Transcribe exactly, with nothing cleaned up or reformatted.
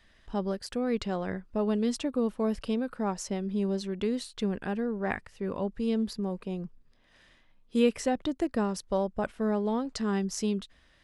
public storyteller, but when Mister Goforth came across him, he was reduced to an utter wreck through opium smoking. He accepted the gospel, but for a long time seemed